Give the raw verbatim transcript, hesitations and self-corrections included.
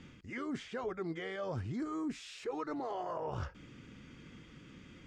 You showed 'em, Gale. You showed 'em all.